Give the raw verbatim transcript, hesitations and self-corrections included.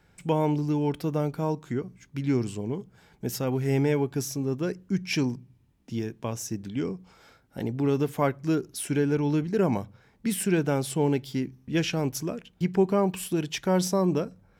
bağımlılığı ortadan kalkıyor. Biliyoruz onu. Mesela bu H M vakasında da üç yıl diye bahsediliyor. Hani burada farklı süreler olabilir ama bir süreden sonraki yaşantılar hipokampusları çıkarsan da